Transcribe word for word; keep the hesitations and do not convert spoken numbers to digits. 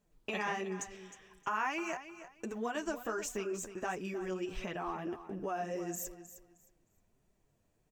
And I, one of the first things that you really hit on was